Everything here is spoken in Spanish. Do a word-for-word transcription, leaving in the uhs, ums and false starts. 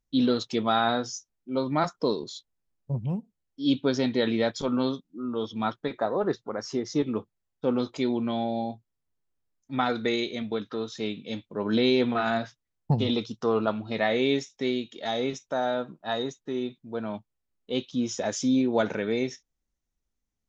y los que más, los más todos. Ujú. Y pues en realidad son los, los más pecadores, por así decirlo. Son los que uno más ve envueltos en, en problemas, que Ujú. le quitó la mujer a este, que a esta, a este, bueno, X así o al revés.